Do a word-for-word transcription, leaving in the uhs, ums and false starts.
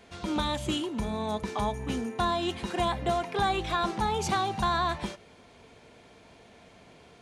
มาสีหมอกออกวิ่งไปกระโดดไกลข้ามไปชายป่า